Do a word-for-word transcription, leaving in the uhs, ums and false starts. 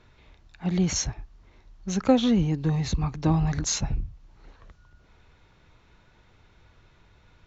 алиса закажи еду из макдональдса